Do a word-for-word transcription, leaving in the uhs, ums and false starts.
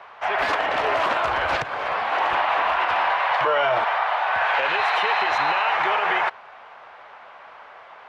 Bruh. And this kick is not going to be...